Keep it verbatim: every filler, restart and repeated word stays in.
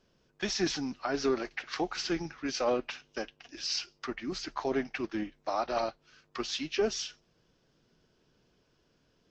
This is an isoelectric focusing result that is produced according to the WADA procedures.